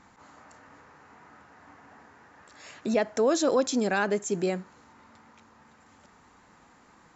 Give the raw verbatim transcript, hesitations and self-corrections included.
я тоже очень рада тебе